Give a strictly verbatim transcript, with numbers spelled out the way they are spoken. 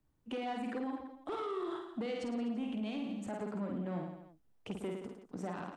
Quedé así como, ¡ah! De hecho me indigné, o sea, fue como, no, ¿qué es esto? O sea,